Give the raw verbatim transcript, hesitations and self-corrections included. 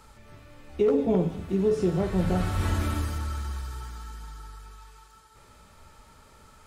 Eu conto e você vai contar?